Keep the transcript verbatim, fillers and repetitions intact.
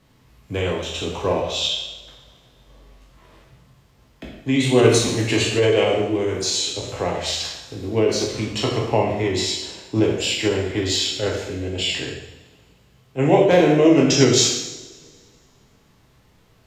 nailed to a cross. These words that we've just read are the words of Christ, and the words that he took upon his lips during his earthly ministry. And what better moment to have